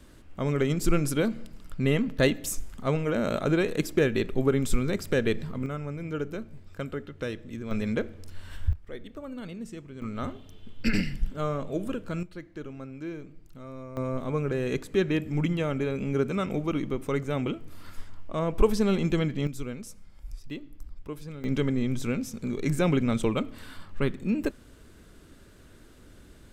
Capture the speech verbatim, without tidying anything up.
அவங்களோட இன்சூரன்ஸில் name types அவங்கள அதில் எக்ஸ்பயர் டேட் ஒவ்வொரு இன்சூரன்ஸும் எக்ஸ்பயர் டேட் அப்போ நான் வந்து இந்த இடத்த கண்ட்ராக்டர் டைப் இது வந்து ரைட். இப்போ வந்து நான் என்ன செய்ய போகிறேன்னா ஒவ்வொரு கண்ட்ராக்டரும் வந்து அவங்களுடைய எக்ஸ்பயர் டேட் முடிஞ்சாண்டுங்கிறத நான் ஒவ்வொரு இப்போ for example professional intermediate insurance சரி ப்ரொஃபஷனல் இன்டர்மீடியட் இன்சூரன்ஸ் எக்ஸாம்பிளுக்கு நான் சொல்கிறேன் ரைட். இந்த